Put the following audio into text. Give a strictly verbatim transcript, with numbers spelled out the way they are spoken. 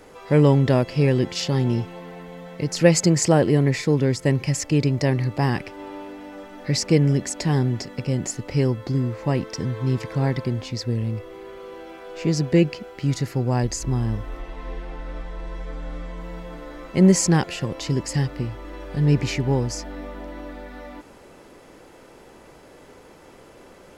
Her long dark hair looked shiny. It's resting slightly on her shoulders, then cascading down her back. Her skin looks tanned against the pale blue, white and navy cardigan she's wearing. She has a big, beautiful, wide smile. In this snapshot, she looks happy, and maybe she was.